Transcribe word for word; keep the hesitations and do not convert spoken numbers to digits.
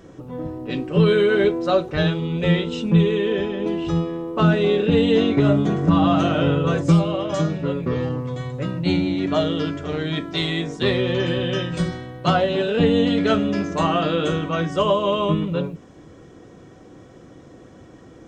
Den Trübsal kenn ich nicht, bei Regenfall bei Sonnenglut, wenn Nebel trübt die Sicht, bei Regenfall bei Sonnen.